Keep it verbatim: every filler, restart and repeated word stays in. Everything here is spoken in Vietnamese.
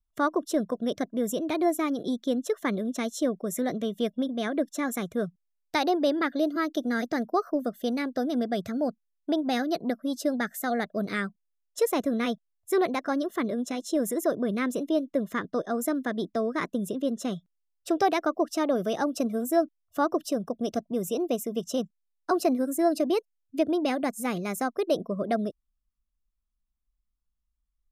Phó Cục trưởng Cục Nghệ thuật Biểu diễn đã đưa ra những ý kiến trước phản ứng trái chiều của dư luận về việc Minh Béo được trao giải thưởng. Tại đêm bế mạc Liên hoan kịch nói toàn quốc khu vực phía Nam tối ngày mười bảy tháng một, Minh Béo nhận được huy chương bạc sau loạt ồn ào. Trước giải thưởng này, dư luận đã có những phản ứng trái chiều dữ dội bởi nam diễn viên từng phạm tội ấu dâm và bị tố gạ tình diễn viên trẻ. Chúng tôi đã có cuộc trao đổi với ông Trần Hướng Dương, Phó Cục trưởng Cục Nghệ thuật Biểu diễn về sự việc trên. Ông Trần Hướng Dương cho biết, việc Minh Béo đoạt giải là do quyết định của Hội đồng Nghệ